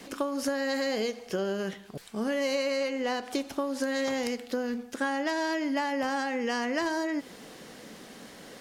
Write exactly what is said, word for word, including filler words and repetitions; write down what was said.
Rosette, olé la petite Rosette, tra la la la la la.